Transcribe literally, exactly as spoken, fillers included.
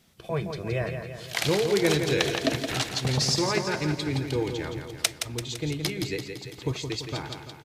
point on the end. So what we're going to do is we're going to slide that in between the door jamb, and we're just going to use it to push this back.